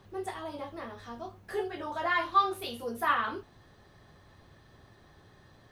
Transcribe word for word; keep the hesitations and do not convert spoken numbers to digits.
มันจะอะไรนักหนาคะก็ขึ้นไปดูก็ได้ห้องสี่ศูนย์สาม